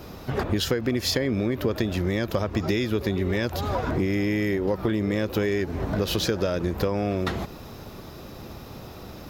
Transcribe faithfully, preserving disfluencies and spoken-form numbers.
Isso vai beneficiar em muito o atendimento, a rapidez do atendimento e o acolhimento aí da sociedade. Então,